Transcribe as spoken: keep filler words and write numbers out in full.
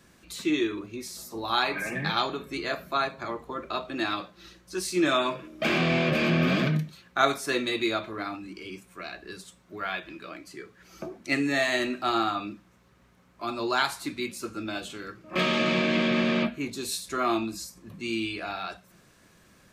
Two, he slides okay. out of the F five power chord, up and out. Just, you know, I would say maybe up around the eighth fret is where I've been going to. And then um, on the last two beats of the measure, he just strums the uh,